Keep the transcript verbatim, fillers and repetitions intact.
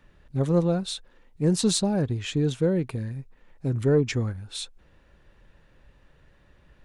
Nevertheless, in society she is very gay and very joyous.